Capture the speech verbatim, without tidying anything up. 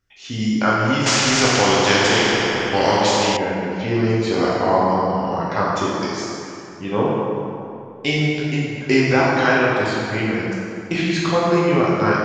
He and he's he's apologetic, but obviously you're in your feelings. You're like, oh no, no, no, I can't take this. You know, in in in that kind of disagreement, if he's cuddling you at night.